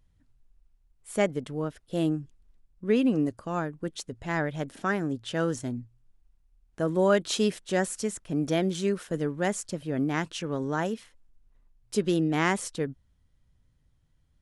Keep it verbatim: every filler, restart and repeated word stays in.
said the Dwarf King, reading the card which the parrot had finally chosen. "The Lord Chief Justice condemns you for the rest of your natural life to be master